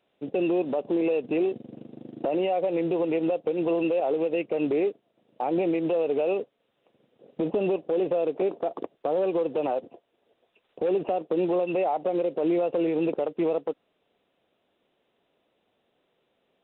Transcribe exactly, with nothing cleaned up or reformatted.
Tiruchendur bus நிலையத்தில் தனியாக நின்று கொண்டிருந்த பெண் குழந்தை அழுவதைக் கண்டு அங்கு நின்றவர்கள் திருச்செந்தூர் போலீசாருக்கு தகவல் கொடுத்தனர். போலீசார் பெண் குழந்தை ஆற்றங்கரை பள்ளிவாசலில் இருந்து கடத்தி வரப்பட்டு